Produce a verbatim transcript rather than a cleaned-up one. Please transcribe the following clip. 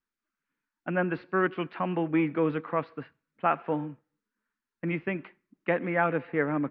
And then the spiritual tumbleweed goes across the platform. And you think, get me out of here, I'm a